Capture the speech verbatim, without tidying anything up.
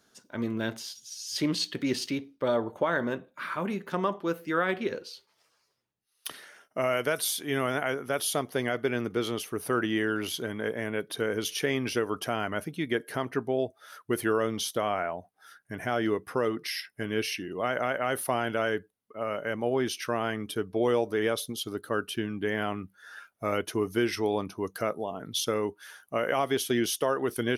I mean, that seems to be a steep uh, requirement. How do you come up with your ideas? Uh, that's, you know, I, that's something I've been in the business for thirty years, and, and it uh, has changed over time. I think you get comfortable with your own style and how you approach an issue. I, I, I find I uh, am always trying to boil the essence of the cartoon down uh, to a visual and to a cut line. So uh, obviously you start with an